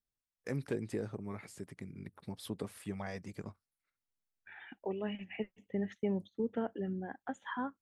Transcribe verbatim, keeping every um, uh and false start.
امتى انت اخر مرة حسيتك انك مبسوطة في يوم عادي كده؟ والله بحس نفسي مبسوطة لما أصحى